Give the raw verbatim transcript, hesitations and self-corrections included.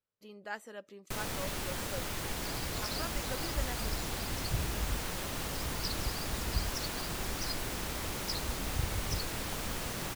rindaseră prin fața ochilor săi. Aproape că nu venea să zică.